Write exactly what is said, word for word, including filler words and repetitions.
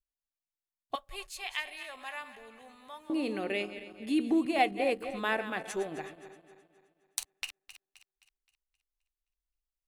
Opiche ariyo marambulu mong'inore gi buge adek mar machunga.